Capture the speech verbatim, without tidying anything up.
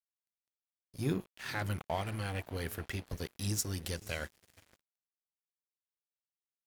You have an automatic way for people to easily get there.